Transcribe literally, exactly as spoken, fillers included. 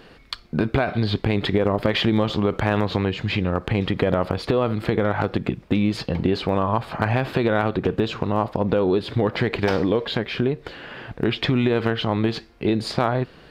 The platen is a pain to get off. Actually, most of the panels on this machine are a pain to get off. I still haven't figured out how to get these and this one off. I have figured out how to get this one off, although it's more tricky than it looks actually. There's two levers on this inside.